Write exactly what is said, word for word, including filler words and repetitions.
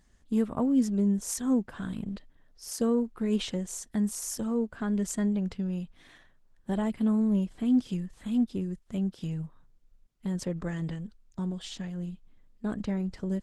You have always been so kind, so gracious, and so condescending to me that I can only thank you, thank you, thank you, answered Brandon, almost shyly, not daring to lift